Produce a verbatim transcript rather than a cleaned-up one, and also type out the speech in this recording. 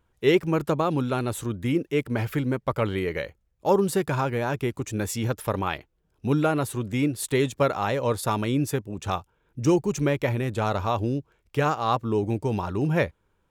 ایک مرتبہ ملا نصرالدین ایک محفل میں پکڑ لیے گئے اور ان سے کہا گیا کہ کچھ نصیحت فرمائیں۔ ملا نصرالدین اسٹیج پر آئے اور سامعین سے پوچھا، جو کچھ میں کہنے جا رہا ہوں کیا آپ لوگوں کو معلوم ہے؟